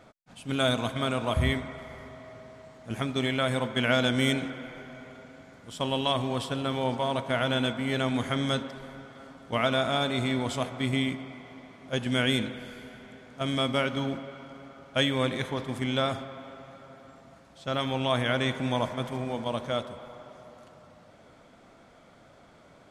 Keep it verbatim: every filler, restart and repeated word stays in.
بسم الله الرحمن الرحيم. الحمد لله رب العالمين، وصلى الله وسلم وبارك على نبينا محمد وعلى آله وصحبه أجمعين. أما بعد، أيها الإخوة في الله، سلام الله عليكم ورحمته وبركاته.